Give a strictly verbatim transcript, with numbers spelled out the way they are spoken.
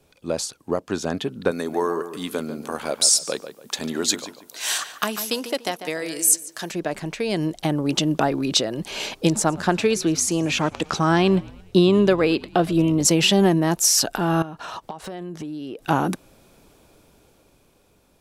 less represented than they were even perhaps like ten years ago? I think that that varies country by country and, and region by region. In some countries, we've seen a sharp decline in the rate of unionization, and that's uh, often the uh,